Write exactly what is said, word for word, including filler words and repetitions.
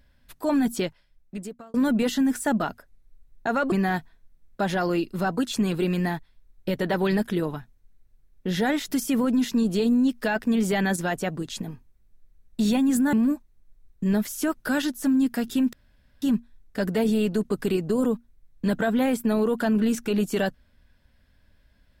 В комнате, где полно бешеных собак. А в обычные, пожалуй, в обычные времена это довольно клёво. Жаль, что сегодняшний день никак нельзя назвать обычным. Я не знаю ему, но всё кажется мне каким-то таким, когда я иду по коридору, направляясь на урок английской литературы.